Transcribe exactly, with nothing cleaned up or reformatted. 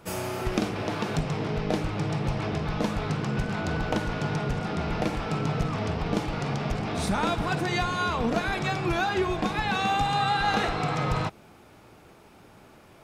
ชาวพัทยาแรงยังเหลืออยู่ไหม